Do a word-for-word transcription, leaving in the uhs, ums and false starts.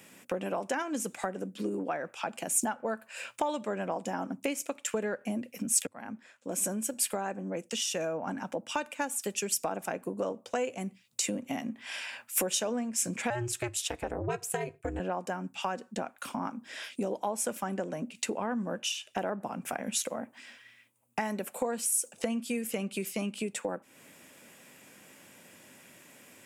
Burn It All Down is a part of the Blue Wire Podcast Network. Follow Burn It All Down on Facebook, Twitter, and Instagram. Listen, subscribe, and rate the show on Apple Podcasts, Stitcher, Spotify, Google Play, and TuneIn. For show links and transcripts, check out our website, burn it all down pod dot com. You'll also find a link to our merch at our Bonfire store. And of course, thank you, thank you, thank you to our